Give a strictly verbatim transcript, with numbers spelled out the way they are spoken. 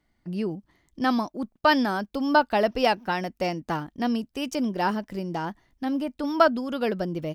ಆದಾಗ್ಯೂ, ನಮ್ಮ ಉತ್ಪನ್ನ ತುಂಬಾ ಕಳಪೆಯಾಗ್ ಕಾಣತ್ತೆ ಅಂತ ನಮ್ ಇತ್ತೀಚಿನ ಗ್ರಾಹಕ್ರಿಂದ ನಮ್ಗೆ ತುಂಬಾ ದೂರುಗಳು ಬಂದಿವೆ.